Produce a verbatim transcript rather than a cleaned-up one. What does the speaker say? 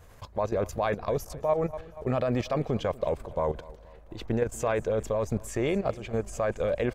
quasi als Wein auszubauen und hat dann die Stammkundschaft aufgebaut. Ich bin jetzt seit äh, zweitausendzehn, also schon jetzt seit äh, elf